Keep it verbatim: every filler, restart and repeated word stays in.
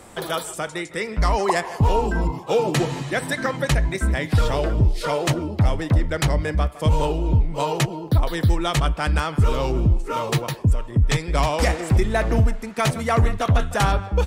Just so the thing go, yeah. Oh, oh, yes, they come to take this night show, show. How we keep them coming back for more, more. How we full of button and flow, flow. So the thing go, yeah. Still I do it think cause we are in top of top.